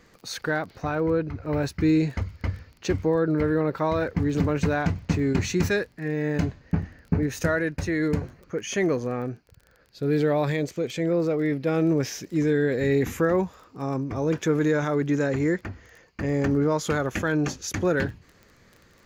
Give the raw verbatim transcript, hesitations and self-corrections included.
scrap plywood, O S B, chipboard, and whatever you want to call it. We're using a bunch of that to sheath it, and we've started to put shingles on. So these are all hand split shingles that we've done with either a fro. Um, I'll link to a video how we do that here. And we've also had a friend's splitter.